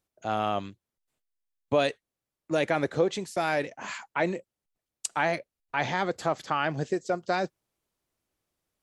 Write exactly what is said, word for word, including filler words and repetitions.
Um, but like on the coaching side, I, I, I have a tough time with it sometimes